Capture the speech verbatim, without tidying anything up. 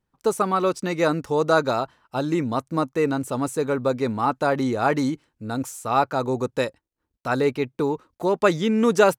ಆಪ್ತಸಮಾಲೋಚ್ನೆಗೆ ಅಂತ್ ಹೋದಾಗ ಅಲ್ಲಿ ಮತ್ಮತ್ತೆ ನನ್ ಸಮಸ್ಯೆಗಳ್ ಬಗ್ಗೆ ಮಾತಾಡಿ ಆಡಿ ನಂಗ್ ಸಾಕಾಗೋಗತ್ತೆ, ತಲೆ ಕೆಟ್ಟು ಕೋಪ ಇನ್ನೂ ಜಾಸ್ತಿ